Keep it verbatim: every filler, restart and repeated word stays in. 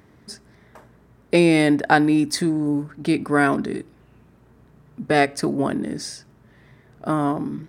and I need to get grounded back to oneness. Um,